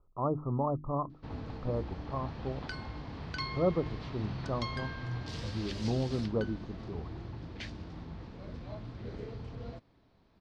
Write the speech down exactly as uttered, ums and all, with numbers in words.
I, for my part, prepared the passport. Herbert had seen Charter, and he was more than ready to join.